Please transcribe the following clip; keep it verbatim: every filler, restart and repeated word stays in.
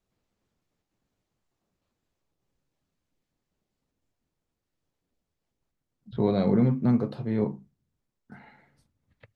そうだね、俺もなんか食べよう。